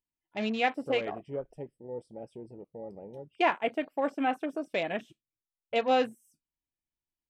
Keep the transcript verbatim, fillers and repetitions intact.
I mean, you have to so take... Wait, did you have to take four semesters of a foreign language? Yeah, I took four semesters of Spanish. It was